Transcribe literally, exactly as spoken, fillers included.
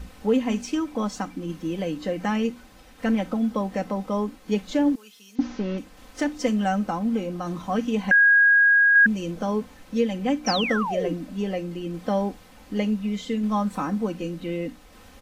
會係超過十年以嚟最低。今日公佈嘅報告亦將會顯示，執政兩黨聯盟可以喺年度二零一九到二零二零年度令預算案返回盈餘。